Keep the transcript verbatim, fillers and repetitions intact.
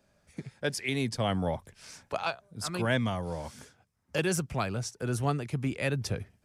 That's anytime rock. But I, it's I mean, grandma rock. It is a playlist. It is one that could be added to.